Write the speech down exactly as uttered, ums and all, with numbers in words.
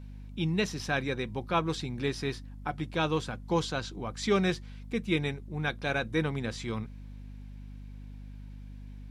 innecesaria de vocablos ingleses aplicados a cosas o acciones que tienen una clara denominación